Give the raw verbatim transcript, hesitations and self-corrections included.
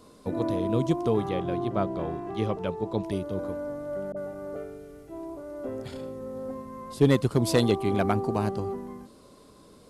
Cậu có thể nói giúp tôi vài lời với ba cậu về hợp đồng của công ty tôi không? Xưa nay tôi không xen vào chuyện làm ăn của ba tôi.